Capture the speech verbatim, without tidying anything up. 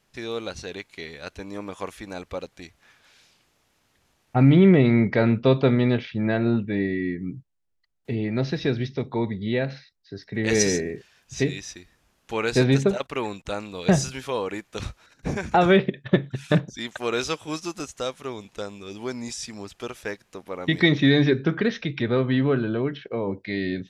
Ha sido la serie que ha tenido mejor final para ti? A mí me encantó también el final de, eh, no sé si has visto Code Geass, se Ese es... escribe, Sí, ¿sí? sí. Por ¿Sí has eso te visto? estaba preguntando. Ese es mi favorito. A ver, Sí, por eso justo te estaba preguntando. Es buenísimo, es perfecto para qué mí. coincidencia. ¿Tú crees que quedó vivo el Lelouch o que